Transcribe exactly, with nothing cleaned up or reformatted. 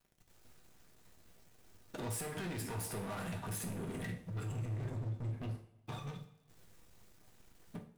Ho sempre risposto male a questi indovini.